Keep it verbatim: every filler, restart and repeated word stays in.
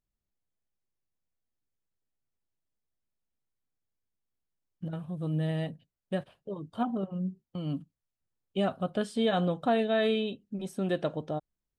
なるほどね。いや、そう多分、うん。いや、私、あの、海外に住んでたことある